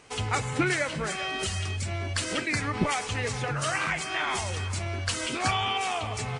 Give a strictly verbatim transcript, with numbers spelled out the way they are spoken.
of slavery. We need repatriation right now. So